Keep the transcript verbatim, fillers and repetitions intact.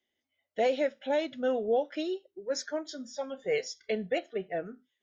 They have played Milwaukee, Wisconsin Summerfest, and Bethlehem